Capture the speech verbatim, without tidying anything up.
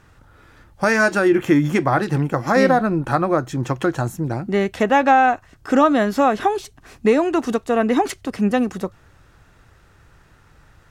화해하자 이렇게 이게 말이 됩니까? 화해라는 네. 단어가 지금 적절치 않습니다. 네, 게다가 그러면서 형식 내용도 부적절한데 형식도 굉장히 부적.